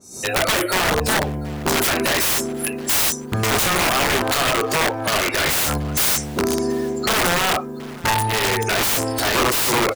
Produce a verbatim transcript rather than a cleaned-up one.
えー、長いカードと使いたいです。その青いカードと青いダイスです。カードは、えー、ダイス、茶色と